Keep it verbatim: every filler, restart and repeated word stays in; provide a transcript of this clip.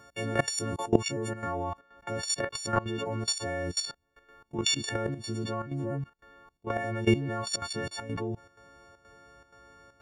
letzten Hochschuldauer als Sexual state, would he turn to the dining room, where Melina sat at a table.